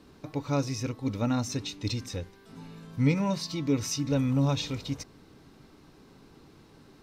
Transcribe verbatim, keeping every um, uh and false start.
a pochází z roku dvanáct set čtyřicet. V minulosti byl sídlem mnoha šlechtických